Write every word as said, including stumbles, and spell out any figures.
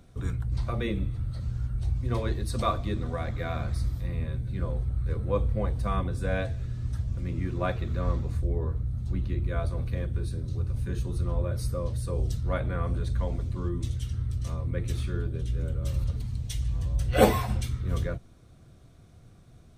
I mean, you know, it's about getting the right guys, and you know, at what point in time is that? I mean, you'd like it done before we get guys on campus and with officials and all that stuff. So right now, I'm just combing through, uh, making sure that that uh, uh, you know got.